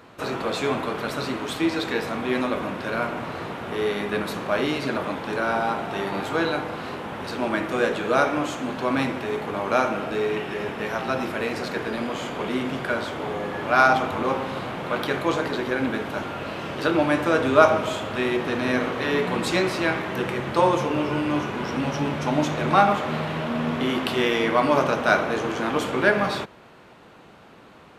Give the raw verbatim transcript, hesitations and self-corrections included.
Esta situación, contra estas injusticias que están viviendo en la frontera eh, de nuestro país, en la frontera de Venezuela, es el momento de ayudarnos mutuamente, de colaborarnos, de, de dejar las diferencias que tenemos políticas o raza o color, cualquier cosa que se quieran inventar. Es el momento de ayudarnos, de tener eh, conciencia de que todos somos, unos, somos, un, somos hermanos y que vamos a tratar de solucionar los problemas.